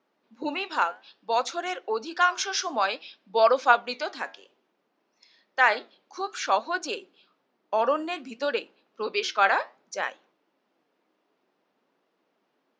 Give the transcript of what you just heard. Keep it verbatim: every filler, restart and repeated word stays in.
ভূমিভাগ বছরের অধিকাংশ সময় বরফাবৃত থাকে, তাই খুব সহজেই অরণ্যের ভিতরে প্রবেশ করা যায়।